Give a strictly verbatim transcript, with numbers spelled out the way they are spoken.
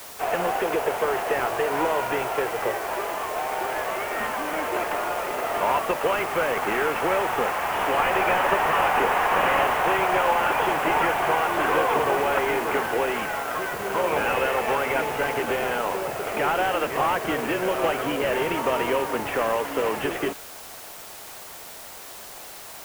And let's go get the first down. They love being physical. Off the play fake. Here's Wilson. Sliding out of the pocket. And seeing no options, he just tosses this one away incomplete. Now that'll bring up second down. Got out of the pocket. Didn't look like he had anybody open, Charles, so just get